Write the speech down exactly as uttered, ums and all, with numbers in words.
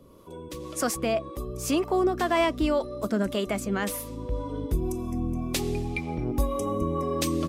そして信仰の輝きをお届けいたします。